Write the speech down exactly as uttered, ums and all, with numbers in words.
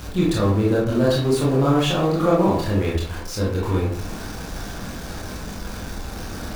You told me that the letter was from the Maréchal de Gramont, Henrietta, said the Queen.